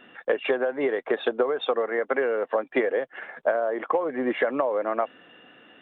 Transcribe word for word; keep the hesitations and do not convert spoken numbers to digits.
E c'è da dire che se dovessero riaprire le frontiere, eh, il covid diciannove non ha